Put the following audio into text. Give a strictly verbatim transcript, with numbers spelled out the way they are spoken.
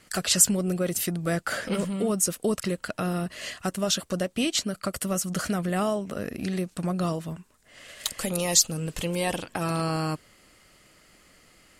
как сейчас модно говорить, фидбэк, uh-huh. отзыв, отклик э, от ваших подопечных как-то вас вдохновлял или помогал вам? Конечно. Например, э,